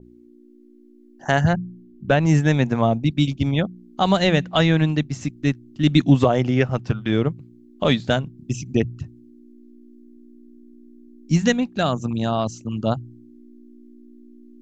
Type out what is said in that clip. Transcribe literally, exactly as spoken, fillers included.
Hı hı. Ben izlemedim abi. Bir bilgim yok. Ama evet, ay önünde bisikletli bir uzaylıyı hatırlıyorum. O yüzden bisiklet. İzlemek lazım ya aslında.